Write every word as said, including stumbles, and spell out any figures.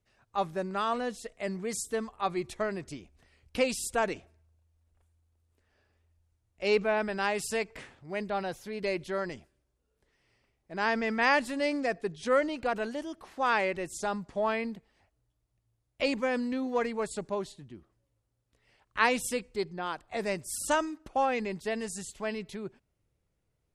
of the knowledge and wisdom of eternity. Case study. Abraham and Isaac went on a three-day journey. And I'm imagining that the journey got a little quiet at some point. Abraham knew what he was supposed to do. Isaac did not. And at some point in Genesis twenty-two,